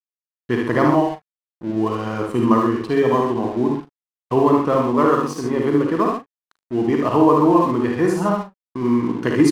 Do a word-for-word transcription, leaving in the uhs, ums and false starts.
في التجمع وفي المريوطيه برضه موجود. هو انت مجرد بس ان هي فيلا كده، وبيبقى هو جوه مجهزها تجهيز